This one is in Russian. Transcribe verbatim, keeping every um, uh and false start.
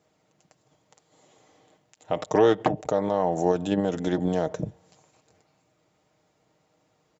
открой ютуб канал владимир грибняк